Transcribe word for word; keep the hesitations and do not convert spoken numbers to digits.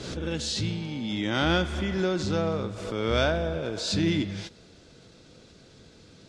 Si un philosophe assis